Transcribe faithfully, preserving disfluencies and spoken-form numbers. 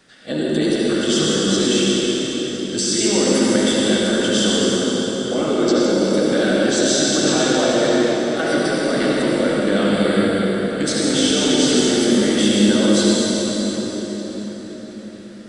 And the basic purchase organization, the C more information in that purchase order. One of the ways I can look at that is to simply highlight it. I can take my info button down here. It's going to show me certain information notes.